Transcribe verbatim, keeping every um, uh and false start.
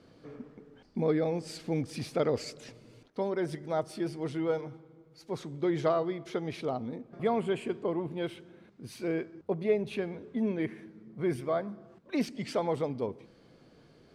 moją z funkcji starosty. Tą rezygnację złożyłem w sposób dojrzały i przemyślany. Wiąże się to również z objęciem innych wyzwań bliskich samorządowi.